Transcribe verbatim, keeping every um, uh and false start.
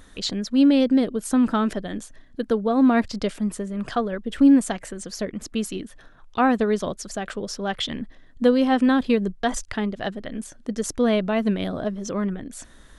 we may admit with some confidence that the well-marked differences in color between the sexes of certain species are the results of sexual selection, though we have not here the best kind of evidence, the display by the male of his ornaments.